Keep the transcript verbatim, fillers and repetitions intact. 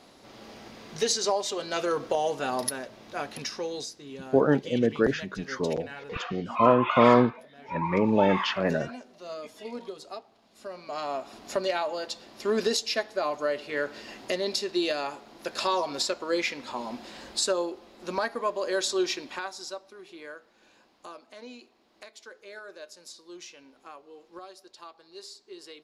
This is also another ball valve that uh, controls the uh, important immigration control between Hong Kong and mainland China. Then the fluid goes up from uh, from the outlet through this check valve right here and into the uh, the column, the separation column. So the microbubble air solution passes up through here. Um, any extra air that's in solution uh, will rise to the top, and this is a